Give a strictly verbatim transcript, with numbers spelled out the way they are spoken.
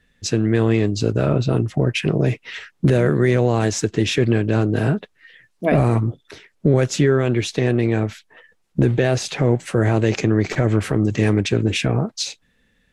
and millions of those, unfortunately, that realize that they shouldn't have done that. Right. Um, what's your understanding of the best hope for how they can recover from the damage of the shots?